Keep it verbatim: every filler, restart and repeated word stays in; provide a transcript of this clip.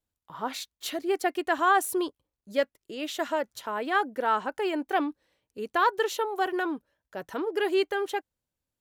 आश्चर्यचकितः अस्मि यत् एषः छायाग्राहकयन्त्रं एतादृशं वर्णं कथं ग्रहीतुं शक्नोति!